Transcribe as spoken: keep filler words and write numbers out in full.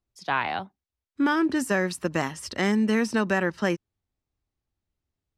style. Mom deserves the best, and there's no better place.